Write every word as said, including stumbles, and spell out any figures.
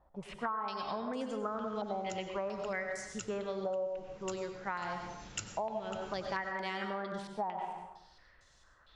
Descrying only the lone woman and a gray horse, he gave a low, peculiar cry, almost like that of an animal in distress.